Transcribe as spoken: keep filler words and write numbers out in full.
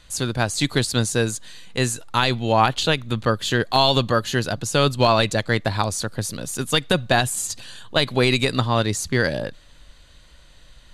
for the past two Christmases is I watch like the Berkshire, all the Berkshire's episodes while I decorate the house for Christmas. It's like the best like way to get in the holiday spirit.